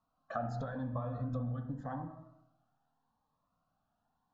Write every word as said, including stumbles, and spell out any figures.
Kannst du einen Ball hinterm Rücken fangen?